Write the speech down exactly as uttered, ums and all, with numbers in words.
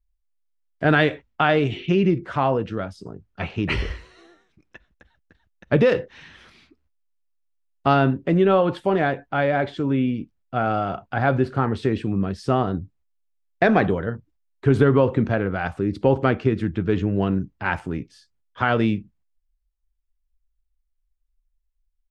And I, I hated college wrestling. I hated it. I did. Um, and you know, it's funny. I, I actually, uh, I have this conversation with my son and my daughter, because they're both competitive athletes. Both my kids are Division One athletes, highly